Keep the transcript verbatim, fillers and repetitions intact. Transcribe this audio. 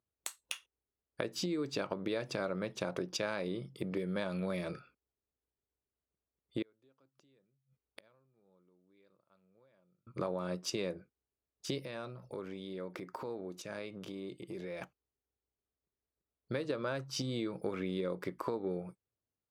Aci ocako biacara me cato cai i dwe me angwen. I odiko tyen en onwoŋo luwil angwen lawang acel ci en oryeyo kikopo caigi i rek. Meja me aci oryeyo kikopo